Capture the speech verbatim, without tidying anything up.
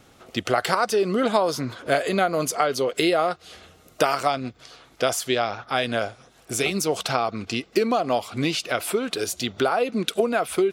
Die Plakate in Mühlhausen erinnern uns also eher daran, dass wir eine Sehnsucht haben, die immer noch nicht erfüllt ist, die bleibend unerfüllt